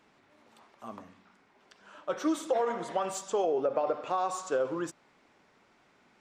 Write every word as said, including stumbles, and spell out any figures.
Amen. A true story was once told about a pastor who received